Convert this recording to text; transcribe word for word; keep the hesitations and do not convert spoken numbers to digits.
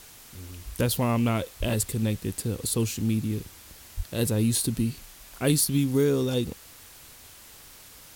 Mm-hmm. That's why I'm not as connected to social media as I used to be. I used to be real, like,